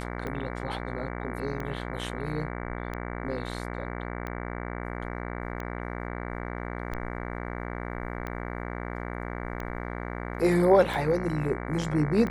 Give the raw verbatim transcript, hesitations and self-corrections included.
ديت واحدة بقى تكون ايه مش مشوية. ماشي استنى. ايه هو الحيوان اللي مش بيبيض